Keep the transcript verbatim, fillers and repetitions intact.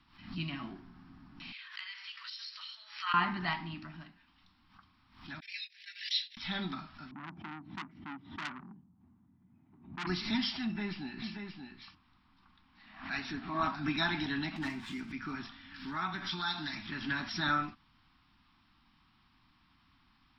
you know, and I think it was just the whole vibe of that neighborhood. Now, September of nineteen sixty-seven, it was instant business. business. I said, Bob, we got to get a nickname for you because Robert Slotnick does not sound